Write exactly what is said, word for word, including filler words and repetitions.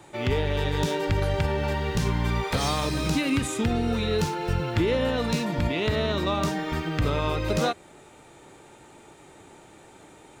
век. Там, где рисует белым мелом на траве